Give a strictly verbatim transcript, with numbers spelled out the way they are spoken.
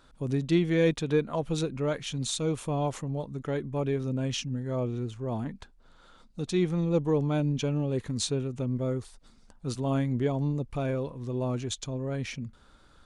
for they deviated in opposite directions so far from what the great body of the nation regarded as right, that even liberal men generally considered them both as lying beyond the pale of the largest toleration.